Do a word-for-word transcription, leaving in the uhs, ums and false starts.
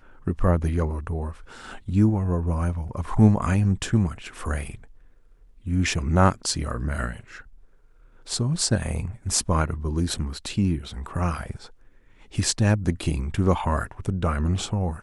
replied the yellow dwarf. "You are a rival of whom I am too much afraid. You shall not see our marriage." So saying, in spite of Bellisimo's tears and cries, he stabbed the king to the heart with a diamond sword.